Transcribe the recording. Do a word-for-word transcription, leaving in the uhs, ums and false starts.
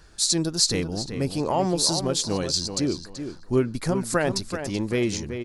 into the stable, making almost as much noise as Duke, who had become frantic at the invasion.